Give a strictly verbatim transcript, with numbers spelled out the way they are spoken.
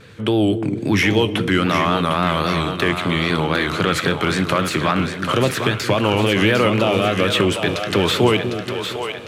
Tu u životu bio na, na tekmi ovaj, hrvatske reprezentacije van Hrvatske. Stvarno ovaj, vjerujem da, da, da će uspjeti to osvojiti.